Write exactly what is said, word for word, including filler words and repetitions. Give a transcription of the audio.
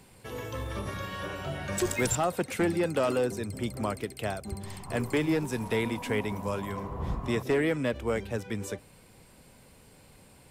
With half a trillion dollars in peak market cap and billions in daily trading volume, the Ethereum network has been successful.